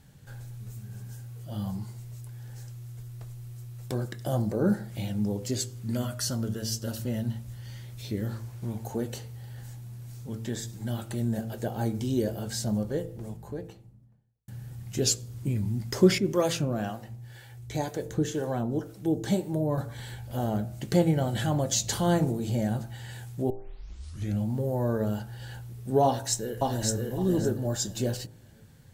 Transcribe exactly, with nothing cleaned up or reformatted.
um, burnt umber, and we'll just knock some of this stuff in here real quick. We'll just knock in the, the idea of some of it real quick. Just you push your brush around, tap it, push it around. We'll, we'll paint more uh, depending on how much time we have. We'll, you know, more uh, rocks that, rocks that are a little bit more suggestive.